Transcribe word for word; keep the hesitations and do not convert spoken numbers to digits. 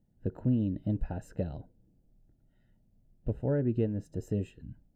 The Queen in Pascal. Before I begin this decision,